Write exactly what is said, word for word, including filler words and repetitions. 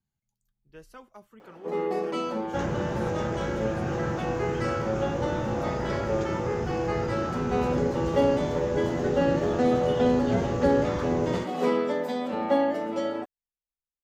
The South African Water